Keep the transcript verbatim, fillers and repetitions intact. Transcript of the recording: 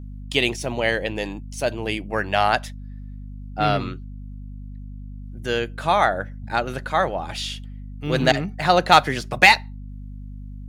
getting somewhere and then suddenly we're not. Mm-hmm. Um, the car out of the car wash mm-hmm. when that helicopter just bap